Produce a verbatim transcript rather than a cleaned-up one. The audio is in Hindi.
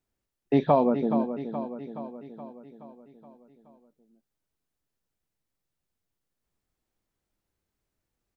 देखा होगा देखा होगा देखा होगा देखा होगा देखा होगा देखा होगा देखा होगा तुमने।